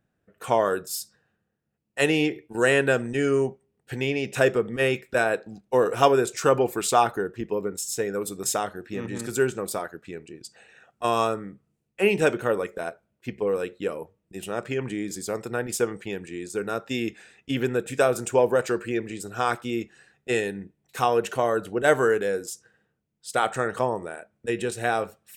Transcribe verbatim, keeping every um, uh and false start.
cards, any random new Panini type of make that, or how about this Treble for soccer? People have been saying those are the soccer P M Gs because mm-hmm. there's no soccer P M Gs. Um, any type of card like that, people are like, yo, these are not P M Gs. These aren't the ninety-seven P M Gs. They're not the, even the two thousand twelve retro P M Gs in hockey, in college cards, whatever it is. Stop trying to call them that. They just have